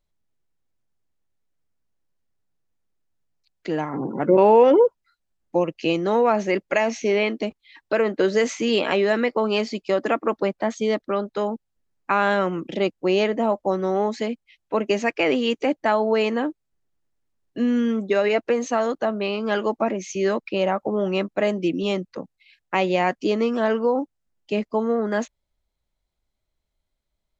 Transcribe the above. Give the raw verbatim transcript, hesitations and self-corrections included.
Claro, ¿por qué no va a ser presidente? Pero entonces sí, ayúdame con eso. ¿Y qué otra propuesta así de pronto am, recuerdas o conoces? Porque esa que dijiste está buena. Mm, yo había pensado también en algo parecido que era como un emprendimiento. Allá tienen algo que es como una...